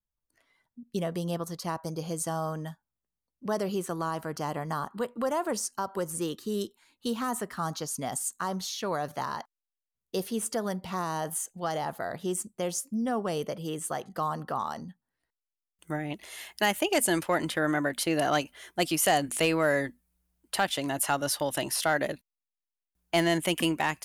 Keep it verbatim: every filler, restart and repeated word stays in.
you know, being able to tap into his own, whether he's alive or dead or not, Wh- whatever's up with Zeke, he he has a consciousness. I'm sure of that. If he's still in paths, whatever, he's there's no way that he's like gone, gone. Right. And I think it's important to remember too that like like you said, they were touching. That's how this whole thing started. And then thinking back